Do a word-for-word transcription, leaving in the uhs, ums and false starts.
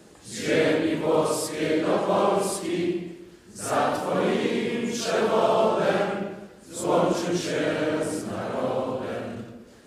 Z ziemi włoskiej do Polski, za Twoim przewodem złączył się z narodem.